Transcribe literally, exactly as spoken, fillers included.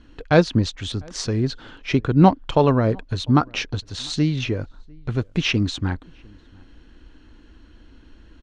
As mistress of the seas, she could not tolerate as much as the seizure of a fishing smack.